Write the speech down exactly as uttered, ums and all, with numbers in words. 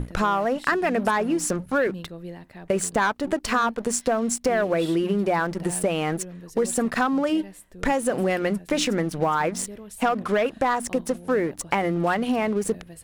Polly, I'm going to buy you some fruit. They stopped at the top of the stone stairway leading down to the sands, where some comely peasant women, fishermen's wives, held great baskets of fruits, and in one hand was a